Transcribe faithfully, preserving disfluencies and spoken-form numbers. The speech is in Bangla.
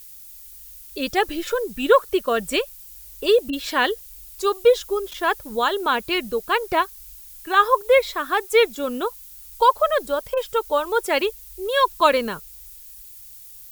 এটা ভীষণ বিরক্তিকর যে এই বিশাল চব্বিশ গুণ সাত ওয়ালমার্টের দোকানটা গ্রাহকদের সাহায্যের জন্য কখনও যথেষ্ট কর্মচারী নিয়োগ করে না।